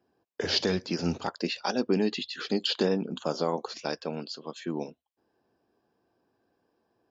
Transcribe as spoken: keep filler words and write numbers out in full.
Es stellt diesen praktisch alle benötigte Schnittstellen und Versorgungsleitungen zur Verfügung.